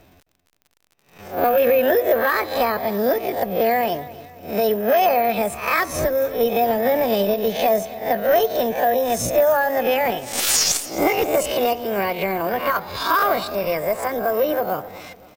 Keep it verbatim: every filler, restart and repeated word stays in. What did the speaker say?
Well, we remove the rock cap and look at the bearing. The wear has absolutely been eliminated because the break-in coating is still on the bearing. Look at this connecting rod journal. Look how polished it is. It's unbelievable.